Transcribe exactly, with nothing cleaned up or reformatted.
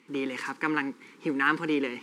ดีเลยครับกำลังหิวน้ำพอดีเลย